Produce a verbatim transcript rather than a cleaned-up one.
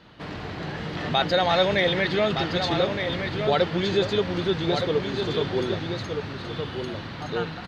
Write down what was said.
বাচ্চারা মাথায় কোনো হেলমেট ছিল না, তুলতে ছিল হেলমেট ছিল। পরে পুলিশ এসেছিল, পুলিশও জিজ্ঞেস করলো, পুলিশ তো সব বললাম জিজ্ঞেস করলো পুলিশ তো সব বললাম।